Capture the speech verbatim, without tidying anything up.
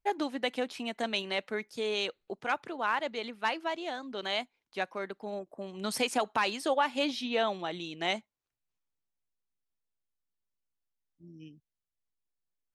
A dúvida que eu tinha também, né, porque o próprio árabe, ele vai variando, né, de acordo com, com, não sei se é o país ou a região ali, né? Hum.